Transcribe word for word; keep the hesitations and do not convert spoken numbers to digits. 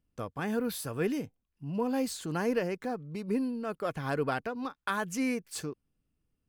तपाईँहरू सबैले मलाई सुनाइरहेका विभिन्न कथाहरूबाट म आजित छु!